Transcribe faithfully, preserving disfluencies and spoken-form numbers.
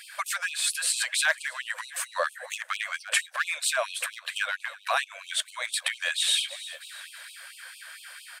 But for this, this is exactly what you wait for. Anybody with two brain cells to come together to find who's going to do this.